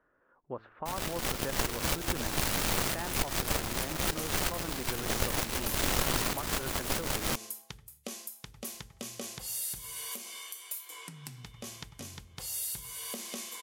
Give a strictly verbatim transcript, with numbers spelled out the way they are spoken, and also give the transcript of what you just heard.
was far more suggestive of Suzume than of the conventional slovenly village of the East, mutters and filthy.